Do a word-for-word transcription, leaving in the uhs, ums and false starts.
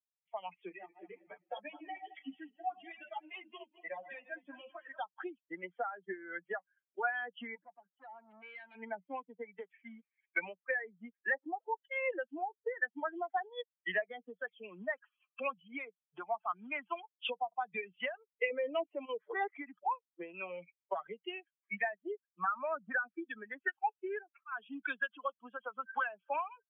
ça m'a sonné. T'avais une lettre qui se prend, tu es de ta maison. Et la deuxième, c'est mon frère qui t'a pris des messages, euh, dire, ouais, tu es pas parti à animer une animation, tu étais avec des filles. Mais mon frère, il dit, laisse-moi tranquille, laisse-moi en paix, laisse-moi de ma famille. Il a gagné avec son ex conduit devant sa maison, son papa deuxième, et maintenant c'est mon frère qui le prend. Mais non, faut arrêter. Il a dit, maman, dis la fille de me laisser tranquille. Imagine que tu reposes sur ce point fort,